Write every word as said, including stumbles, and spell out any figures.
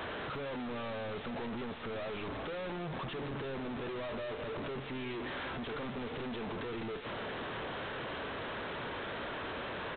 Lucrăm, sunt convins, să ajutăm cu ce putem în perioada asta, cu toții încercăm să ne strângem puterile.